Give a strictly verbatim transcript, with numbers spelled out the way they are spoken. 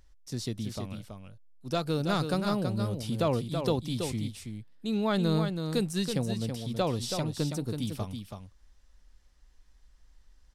这些地方了。地方了吴大哥，那刚刚我们有提到了伊豆地区，另外呢，更之前我们提到了箱根这个地方。